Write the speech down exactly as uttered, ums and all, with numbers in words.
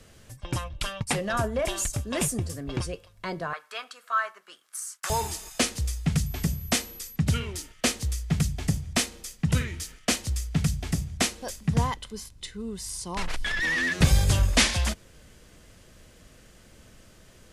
So now let us listen to the music and identify the beats. One, two, three. But that was too soft.